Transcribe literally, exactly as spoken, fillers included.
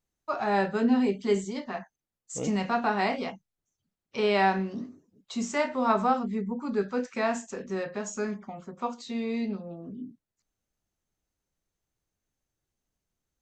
euh, bonheur et plaisir, ce qui Oui. n'est pas pareil. Et euh, tu sais, pour avoir vu beaucoup de podcasts de personnes qui ont fait fortune ou